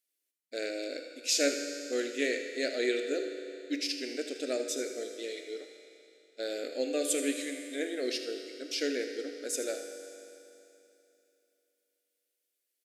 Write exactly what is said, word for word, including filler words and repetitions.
e, ikişer bölgeye ayırdım. üç günde total altı bölgeye ayırıyorum. E, ondan sonra bir iki günde yine o üç bölgeye ayırıyorum. Şöyle yapıyorum. Mesela